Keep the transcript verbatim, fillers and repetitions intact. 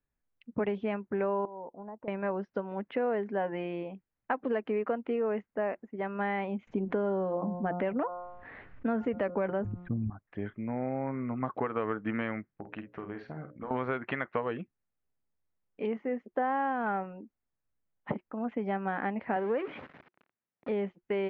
Por ejemplo, una que a mí me gustó mucho es la de, ah, pues la que vi contigo, esta se llama Instinto Materno. No sé si te acuerdas. Instinto materno, no me acuerdo, a ver, dime un poquito de esa. No, o sea, ¿quién actuaba ahí? Es esta, mm, ay, ¿cómo se llama? Anne Hathaway. Este,